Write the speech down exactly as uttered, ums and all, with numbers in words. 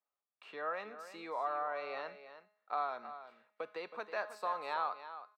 Curan, C U R R A N. Um, but they put that song out